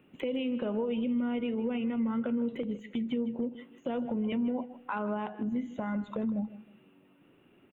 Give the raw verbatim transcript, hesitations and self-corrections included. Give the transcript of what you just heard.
Minisiteri y'Ingabo, y'Imari, Ububanyi n'Amahanga n'Ubutegetsi bw'Igihugu zagumyemo abazisanzwemo.